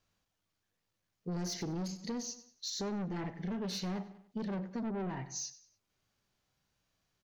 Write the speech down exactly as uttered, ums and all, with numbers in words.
Les finestres són d'arc rebaixat i rectangulars.